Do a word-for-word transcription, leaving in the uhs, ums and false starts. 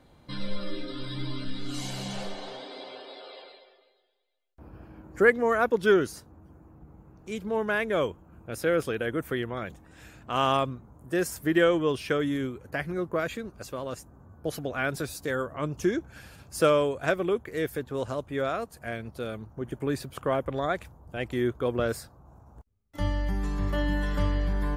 Drink more apple juice. Eat more mango. No, seriously, they're good for your mind. Um, this video will show you a technical question as well as possible answers thereunto. So have a look if it will help you out, and um, would you please subscribe and like? Thank you. God bless.